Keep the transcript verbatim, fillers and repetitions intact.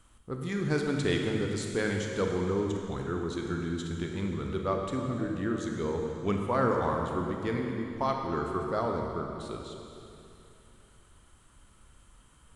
A view has been taken that the Spanish double-nosed pointer was introduced into England about two hundred years ago when firearms were beginning to be popular for fowling purposes.